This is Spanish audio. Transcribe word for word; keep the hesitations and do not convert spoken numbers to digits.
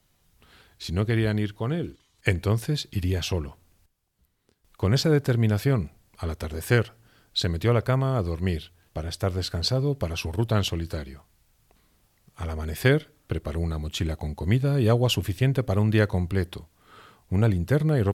Si no querían ir con él, entonces iría solo. Con esa determinación, al atardecer, se metió a la cama a dormir, para estar descansado para su ruta en solitario. Al amanecer, preparó una mochila con comida y agua suficiente para un día completo, una linterna y ropa